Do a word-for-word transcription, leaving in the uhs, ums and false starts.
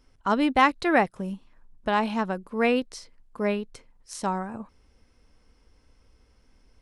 I'll be back directly, but I have a great, great sorrow.